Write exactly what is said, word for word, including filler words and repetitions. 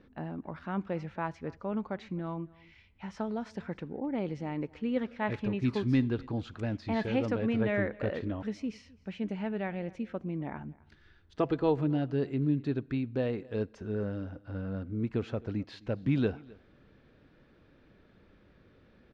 um, orgaanpreservatie bij het coloncarcinoom, ja, zal lastiger te beoordelen zijn. De klieren krijg je niet goed. Het heeft ook iets minder consequenties en het hè, heeft dan ook bij minder, het rectocarcinoom. Uh, precies, patiënten hebben daar relatief wat minder aan. Stap ik over naar de immuuntherapie bij het uh, uh, microsatelliet stabiele